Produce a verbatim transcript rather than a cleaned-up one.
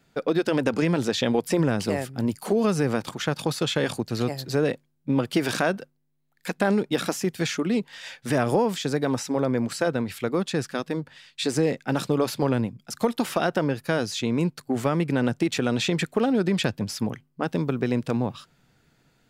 עוד יותר מדברים על זה שהם רוצים לעזוב. כן. הניכור הזה והתחושת חוסר שייכות הזאת, כן. זה מרכיב אחד, קטן יחסית ושולי, והרוב, שזה גם השמאל הממוסד, המפלגות שהזכרתם, שזה אנחנו לא שמאלנים. אז כל תופעת המרכז, שהיא מין תגובה מגננתית של אנשים שכולנו יודעים שאתם שמאל, מה אתם מבלבלים את המוח?